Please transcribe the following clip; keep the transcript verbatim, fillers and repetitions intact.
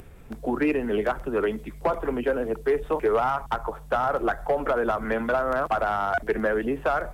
incurrir en el gasto de veinticuatro millones de pesos que va a costar la compra de la membrana para impermeabilizar